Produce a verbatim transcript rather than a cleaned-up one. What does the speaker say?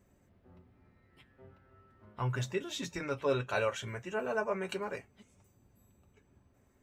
Aunque estoy resistiendo todo el calor, si me tiro a la lava me quemaré.